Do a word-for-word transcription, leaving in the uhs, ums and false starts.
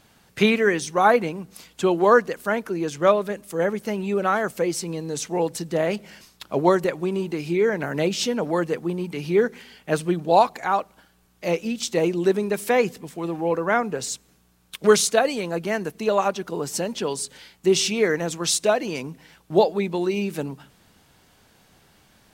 Peter is writing to a word that frankly is relevant for everything you and I are facing in this world today. A word that we need to hear in our nation, a word that we need to hear as we walk out each day living the faith before the world around us. We're studying, again, the theological essentials this year. And as we're studying what we believe and